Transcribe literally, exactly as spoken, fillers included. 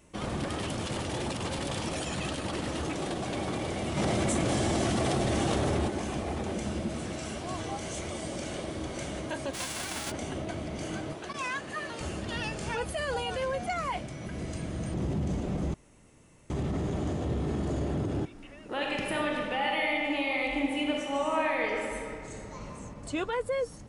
What's that, Landon? What's that? Look, it's so much better in here. I can see the floors. Two buses?